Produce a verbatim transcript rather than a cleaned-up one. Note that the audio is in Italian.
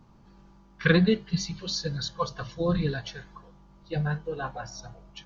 Credette si fosse nascosta fuori e la cercò, chiamandola a bassa voce.